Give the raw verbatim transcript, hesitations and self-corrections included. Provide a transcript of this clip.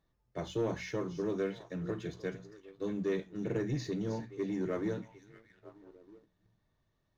Pasó a Short Brothers en Rochester, donde rediseñó el hidroavión.